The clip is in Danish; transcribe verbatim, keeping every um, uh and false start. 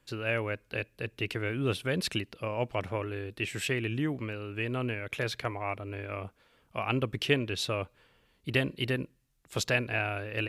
er jo, at, at, at det kan være yderst vanskeligt at opretholde det sociale liv med vennerne og klassekammeraterne og, og andre bekendte, så i den, i den forstand er,